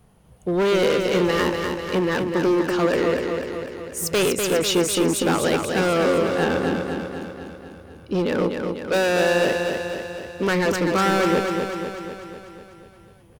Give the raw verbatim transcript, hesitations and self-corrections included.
live in that in that blue colored space where she thinks about like, oh, um, you know, uh, my heart's been borrowed.